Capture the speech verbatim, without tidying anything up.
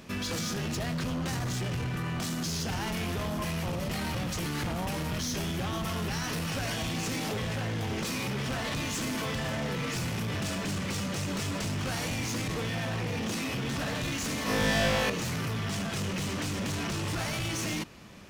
そしてくなっちゃう最後の音楽この仕様が Crazy Crazy Crazy Crazy Crazy Crazy